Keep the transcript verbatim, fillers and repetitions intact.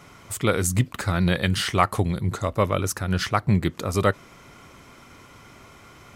Es gibt keine Entschlackung im Körper, weil es keine Schlacken gibt. Also da